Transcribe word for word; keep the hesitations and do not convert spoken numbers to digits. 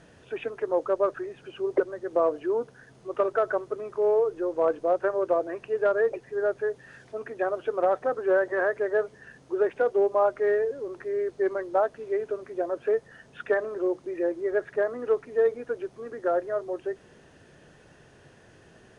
Inspection के मौका पर फीस वसूल करने के बावजूद मुतलका कंपनी को जो वाजिबात हैं वो अदा नहीं किए जा रहे, जिसकी वजह से उनकी जानिब से मरासला भिजवाया गया है कि अगर गुज़श्ता दो माह के उनकी पेमेंट ना की गई तो उनकी जानिब से स्कैनिंग रोक दी जाएगी। अगर स्कैनिंग रोकी जाएगी तो जितनी भी गाड़ियाँ और मोटरसाइकिल